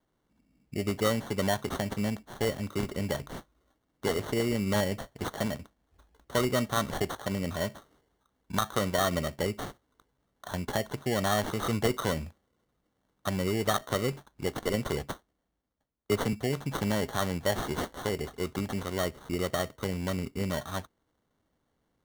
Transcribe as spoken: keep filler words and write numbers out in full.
We'll be going through the market sentiment, fear and greed index. The Ethereum merge is coming. Polygon partnerships coming in here. Macro environment updates. And technical analysis in Bitcoin. And with all that covered, let's get into it. It's important to note how investors trade it if regions are like feel about putting money in or out.